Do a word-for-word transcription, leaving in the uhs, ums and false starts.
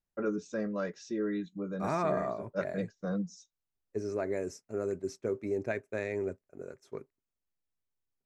part of the same like series within a series, Oh, if that okay. makes sense. Is this like a, another dystopian type thing? That that's what